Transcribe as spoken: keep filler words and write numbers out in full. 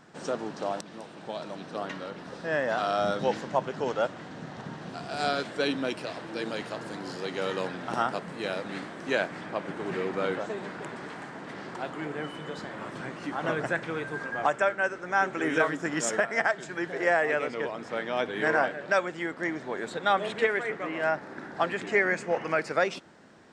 Several times, not for quite a long time though. Yeah, yeah. Um, what, for public order? Uh, they make up. They make up things as they go along. Uh-huh. Pub, yeah, I mean, yeah, public order. Although I agree with everything you're saying. Thank you. I know exactly what you're talking about. I don't know that the man believes everything he's saying actually, but yeah, yeah, that's good. I don't know what I'm saying either. You're no, no, right. no. Whether you agree with what you're saying? No, I'm just curious. What the, uh, I'm just curious what the motivation.